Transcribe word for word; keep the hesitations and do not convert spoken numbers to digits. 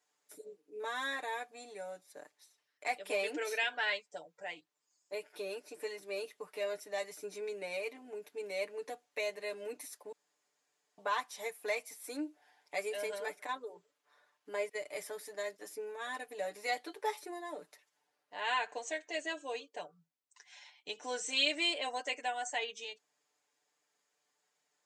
Maravilhosas. É eu quente. Vou me programar, então, pra ir. É quente, infelizmente, porque é uma cidade, assim, de minério, muito minério, muita pedra, muito escura. Bate, reflete, sim, a gente uhum. sente mais calor. Mas é, são cidades, assim, maravilhosas. E é tudo pertinho uma da outra. Ah, com certeza eu vou, então. Inclusive, eu vou ter que dar uma saidinha